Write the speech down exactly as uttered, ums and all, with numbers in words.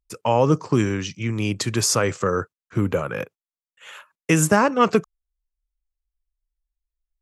all the clues you need to decipher who done it. Is that not the